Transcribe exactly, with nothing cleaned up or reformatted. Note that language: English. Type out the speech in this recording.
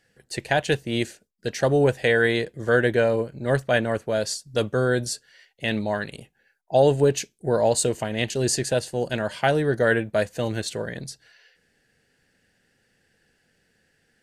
To Catch a Thief, The Trouble with Harry, Vertigo, North by Northwest, The Birds, and Marnie, all of which were also financially successful and are highly regarded by film historians.